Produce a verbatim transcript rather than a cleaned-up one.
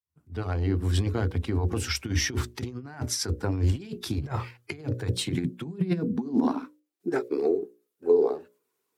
Да, и возникают такие вопросы, что еще в тринадцатом веке да. эта территория была. Да, ну, была.